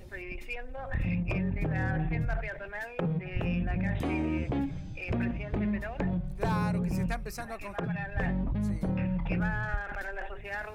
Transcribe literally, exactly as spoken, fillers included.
Estoy diciendo, el de la senda peatonal de la calle eh, Presidente Perón. Claro, que se está empezando a construir. Sí. Que va para la sociedad